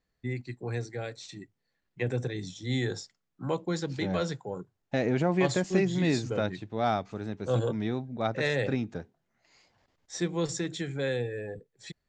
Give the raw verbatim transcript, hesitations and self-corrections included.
fique com resgate em até três dias. Uma coisa bem Certo. basicona. É, eu já ouvi até Passou seis disso, meses, meu tá? amigo. Tipo, ah, por exemplo, é cinco Aham. mil, guarda É, trinta. se você tiver